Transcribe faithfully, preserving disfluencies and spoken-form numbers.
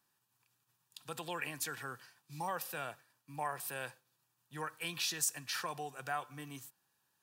But the Lord answered her, Martha, Martha, you are anxious and troubled about many things.